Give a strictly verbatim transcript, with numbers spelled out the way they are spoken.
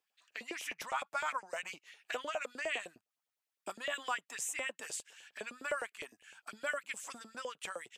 And you should drop out already and let a man, a man like DeSantis, an American, American from the military,